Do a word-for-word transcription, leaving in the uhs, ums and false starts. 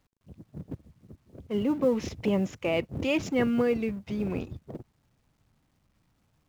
Люба Успенская, песня мой любимый.